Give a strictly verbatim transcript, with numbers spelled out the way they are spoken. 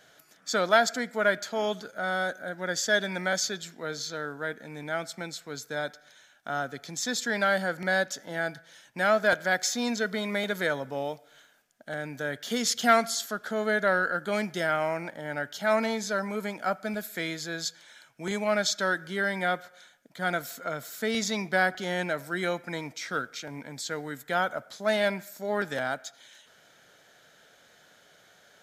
So last week what I told, uh, what I said in the message was, or right in the announcements, was that uh, the consistory and I have met, and now that vaccines are being made available, and the case counts for COVID are, are going down, and our counties are moving up in the phases, we want to start gearing up, kind of uh, phasing back in of reopening church. And, and so we've got a plan for that.